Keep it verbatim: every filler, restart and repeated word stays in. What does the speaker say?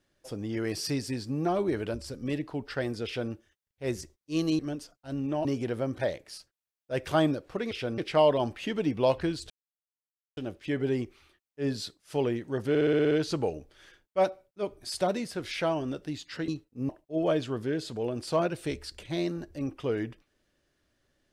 in the U S says there's no evidence that medical transition has any and non-negative impacts. They claim that putting a child on puberty blockers of puberty is fully reversible. But look, studies have shown that these treatments are not always reversible, and side effects can include